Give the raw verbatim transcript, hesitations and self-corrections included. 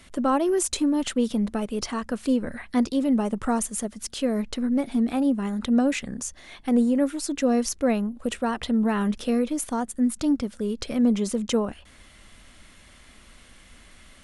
The body was too much weakened by the attack of fever, and even by the process of its cure, to permit him any violent emotions, and the universal joy of spring, which wrapped him round, carried his thoughts instinctively to images of joy.